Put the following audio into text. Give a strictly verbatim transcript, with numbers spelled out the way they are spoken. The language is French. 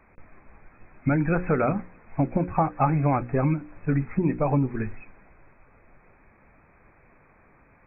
Malgré cela, son contrat arrivant à terme, celui-ci n'est pas renouvelé.